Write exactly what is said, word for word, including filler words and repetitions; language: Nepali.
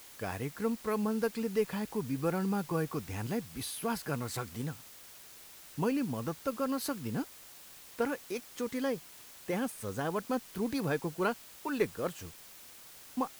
कार्यक्रम प्रबन्धकले देखाएको विवरणमा गएको ध्यानलाई विश्वास गर्न सक्दिनँ। मैले मद्दत त गर्न सक्दिनँ, तर एकचोटिलाई त्यहाँ सजावटमा त्रुटि भएको कुरा उल्लेख गर्छु। म